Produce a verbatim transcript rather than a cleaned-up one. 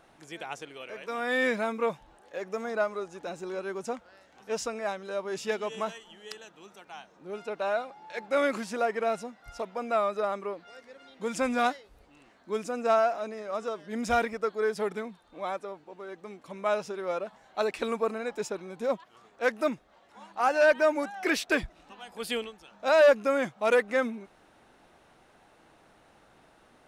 जित हासिल गर्यो एकदमै राम्रो एकदमै राम्रो जित हासिल गरेको छ यससँगै हामीले अब एसिया कपमा युएलाई धुल चटायो धुल चटायो एकदमै खुसी लागिरहेछ सबभन्दा अझ हाम्रो गुलसन झा गुलसन झा अनि अझ भीम सार्की त कुरै छोड्दिउँ उहाँ त अब एकदम खम्बा जसरी भएर आज खेल्नुपर्ने नै त्यसरी नै थियो एकदम आज एकदम उत्कृष्ट तपाईँ खुसी हुनुहुन्छ ए एकदमै हरेक गेम